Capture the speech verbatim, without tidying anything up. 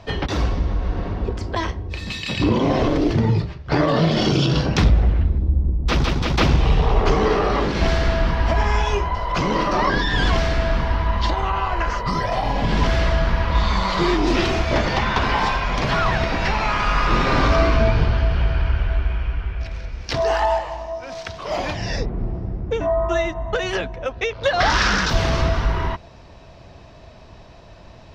It's back. Please, please don't kill me. No.